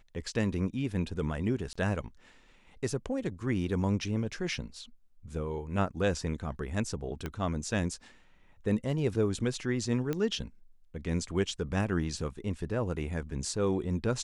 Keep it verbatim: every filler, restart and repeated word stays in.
extending even to the minutest atom, is a point agreed among geometricians, though not less incomprehensible to common sense than any of those mysteries in religion, against which the batteries of infidelity have been so industriously